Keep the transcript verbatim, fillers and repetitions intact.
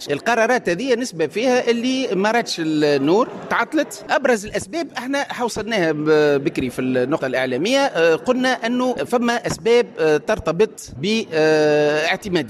القرارات هذه نسبة فيها اللي ما راتش النور تعطلت. أبرز الأسباب احنا حوصلناها بكري في النقطة الإعلامية، قلنا أنه فما أسباب ترتبط باعتمادية